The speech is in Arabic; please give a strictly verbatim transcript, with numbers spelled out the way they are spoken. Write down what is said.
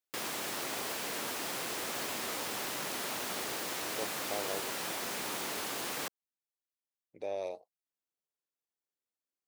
فاهم قصدك. ده